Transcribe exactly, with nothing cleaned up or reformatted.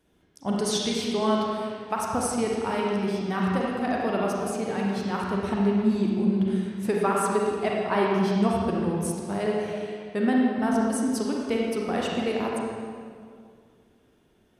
Und das Stichwort, was passiert eigentlich nach der Luca-App oder was passiert eigentlich nach der Pandemie und für was wird die App eigentlich noch benutzt? Weil wenn man mal so ein bisschen zurückdenkt, zum Beispiel, er hat